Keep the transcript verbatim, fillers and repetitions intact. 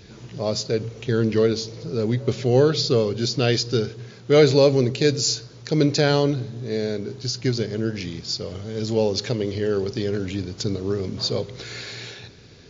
Austed, Karen joined us the week before, so just nice to, we always love when the kids come in town, and it just gives an energy, so as well as coming here with the energy that's in the room. So